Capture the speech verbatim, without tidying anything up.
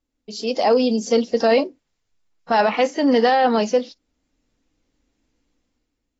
appreciate قوي السيلف تايم. فبحس ان ده ماي سيلف